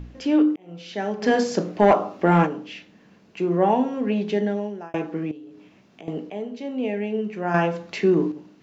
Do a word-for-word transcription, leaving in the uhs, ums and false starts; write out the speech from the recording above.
Rescue and Shelter Support Branch, Jurong Regional Library, and Engineering Drive two.